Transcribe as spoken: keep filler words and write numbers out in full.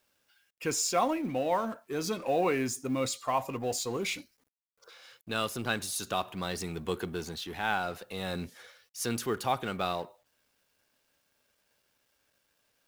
Because selling more isn't always the most profitable solution. No, sometimes it's just optimizing the book of business you have. And since we're talking about